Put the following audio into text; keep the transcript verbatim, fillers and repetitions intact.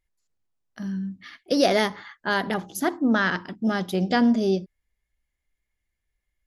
À, ý vậy là à, đọc sách mà mà truyện tranh thì